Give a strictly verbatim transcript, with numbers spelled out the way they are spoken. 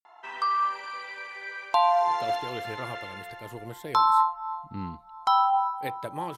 Kausti olisi rahapelaamistakaan Suomessa ei olisi. Mm. Että mä oon